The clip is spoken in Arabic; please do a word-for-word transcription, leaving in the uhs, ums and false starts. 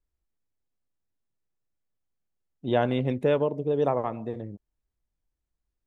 يعني هنتايه برضه كده بيلعب عندنا هنا.